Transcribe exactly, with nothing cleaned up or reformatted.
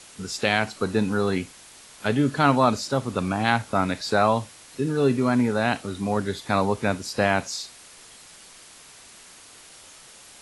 the stats, but didn't really, I do kind of a lot of stuff with the math on Excel. Didn't really do any of that. It was more just kind of looking at the stats,